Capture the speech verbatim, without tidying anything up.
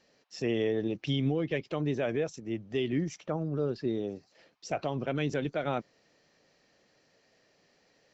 C'est, puis moi, quand il tombe des averses, c'est des déluges qui tombent. Là, c'est, ça tombe vraiment isolé par en